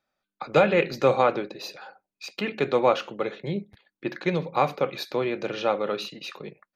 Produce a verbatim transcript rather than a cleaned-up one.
А далі здогадуйтеся, скільки до важку брехні підкинув автор «Історії держави російської»